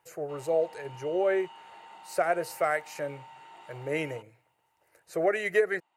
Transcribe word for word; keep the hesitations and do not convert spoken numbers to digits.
will result in joy, satisfaction, and meaning. So what are you giving?